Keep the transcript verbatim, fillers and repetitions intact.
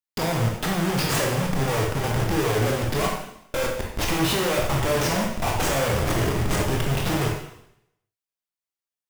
tant tout le monde qui s'allie pour, pour remporter euh, la victoire. Euh, ce qui est aussi euh, intéressant, alors ça, euh, c'est un peu compliqué,